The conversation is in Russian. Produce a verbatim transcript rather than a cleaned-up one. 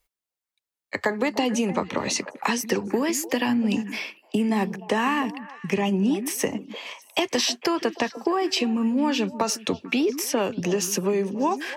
Как бы это один вопросик. А с другой стороны, иногда границы — это что-то такое, чем мы можем поступиться для своего